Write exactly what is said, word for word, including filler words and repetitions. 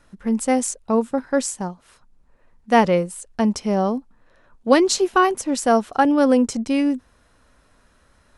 the princess over herself. That is, until when she finds herself unwilling to do